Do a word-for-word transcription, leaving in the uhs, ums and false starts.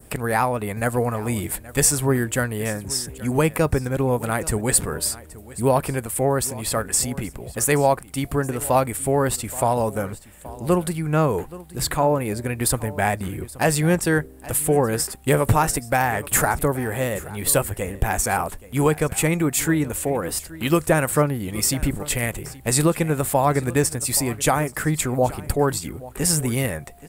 in reality and never want to leave. This is where your journey ends. You wake up in the middle of the night to whispers. You walk into the forest and you start to see people. As they walk deeper into the foggy forest, you follow them. Little do you know, this colony is going to do something bad to you. As you enter the forest, you have a plastic bag trapped over your head and you suffocate and pass out. You wake up chained to a tree in the forest. You look down in front of you and you see people chanting. As you look into the fog in the distance, you see a giant creature walking towards you. This is the end.